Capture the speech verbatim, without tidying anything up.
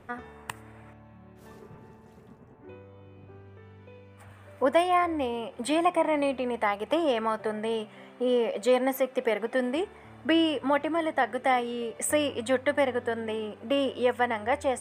ఉదయాన్నే జీలకర్ర నీటిని తాగితే ఏమవుతుంది? ఈ జీర్ణశక్తి పెరుగుతుంది. బి మొటిమలు తగ్గుతాయి. సి జుట్టు పెరుగుతుంది. డి యవ్వనంగా చేస్తుంది.